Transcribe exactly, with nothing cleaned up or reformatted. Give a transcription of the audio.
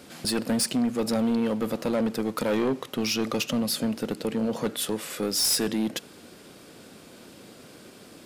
z jordańskimi władzami i obywatelami tego kraju, którzy goszczą na swoim terytorium uchodźców z Syrii